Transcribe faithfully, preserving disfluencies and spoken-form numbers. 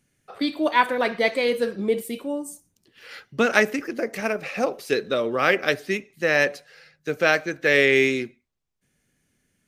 prequel after like decades of mid sequels. But I think that that kind of helps it though, right? I think that the fact that they